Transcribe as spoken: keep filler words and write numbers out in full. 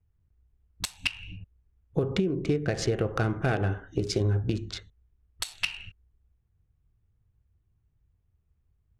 Otim tye ka cito Kampala i ceng abic.